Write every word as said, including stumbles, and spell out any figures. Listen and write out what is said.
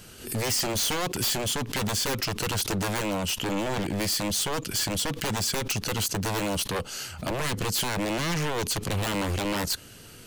вісімсот сімсот п'ятдесят чотириста дев'яносто, нуль вісімсот сімсот п'ятдесят чотириста дев'яносто. А ми працюємо наживо, це програма громадська.